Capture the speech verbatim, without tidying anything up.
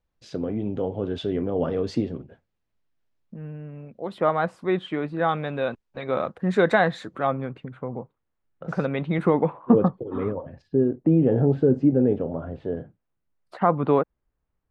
什么运动，或者是有没有玩游戏什么的？嗯，我喜欢玩 Switch 游戏上面的那个喷射战士，不知道你有听说过？你可能没听说过。我我没有哎，是第一人称射击的那种吗？还是差不多。